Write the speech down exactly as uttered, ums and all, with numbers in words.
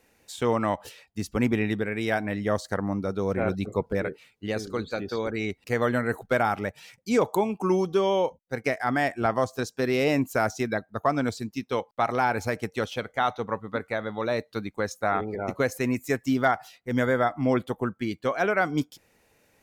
sono disponibili in libreria negli Oscar Mondadori, certo, lo dico per sì, gli ascoltatori sì, sì. che vogliono recuperarle. Io concludo, perché a me la vostra esperienza, sì, da, da quando ne ho sentito parlare, sai che ti ho cercato proprio perché avevo letto di questa, di questa iniziativa che mi aveva molto colpito. E allora mi